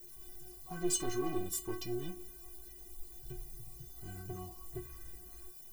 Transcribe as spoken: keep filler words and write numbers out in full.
Are those guys really not spotting me? I don't know.